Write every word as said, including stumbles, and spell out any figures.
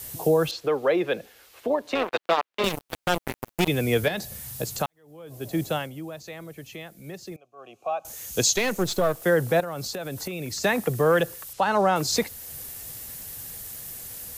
Of course, the Raven. fourteen of the top teams competing in the event. That's Tiger Woods, the two-time U S amateur champ, missing the birdie putt. The Stanford star fared better on seventeen. He sank the bird. Final round six.